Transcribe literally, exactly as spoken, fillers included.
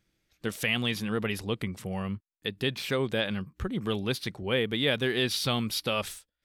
their families and everybody's looking for them. It did show that in a pretty realistic way, but yeah, there is some stuff